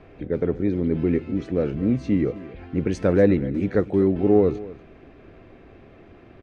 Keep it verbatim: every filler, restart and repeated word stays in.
и которые призваны были усложнить ее, не представляли никакой угрозы.